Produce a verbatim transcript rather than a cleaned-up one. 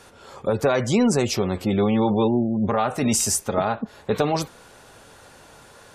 Это один зайчонок или у него был брат или сестра? Это может...